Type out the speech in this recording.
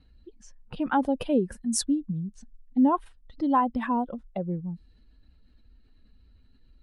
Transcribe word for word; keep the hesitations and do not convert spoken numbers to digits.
Next came other cakes and sweetmeats, enough to delight the heart of everyone.